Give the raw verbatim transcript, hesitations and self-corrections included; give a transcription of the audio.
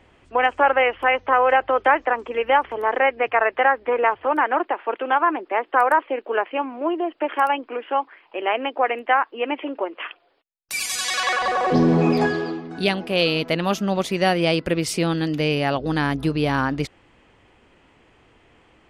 Buenas tardes. A esta hora total tranquilidad en la red de carreteras de la zona norte. Afortunadamente, a esta hora circulación muy despejada incluso en la eme cuarenta y eme cincuenta. Y aunque tenemos nubosidad y hay previsión de alguna lluvia